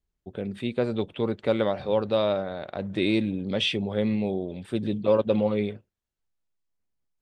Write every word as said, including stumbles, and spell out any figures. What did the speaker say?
وكان في كذا دكتور اتكلم على الحوار ده، قد ايه المشي مهم ومفيد للدورة الدموية.